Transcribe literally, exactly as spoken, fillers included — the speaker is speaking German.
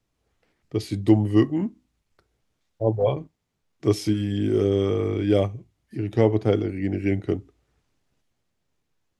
dass sie dumm wirken, aber dass sie äh, ja ihre Körperteile regenerieren können.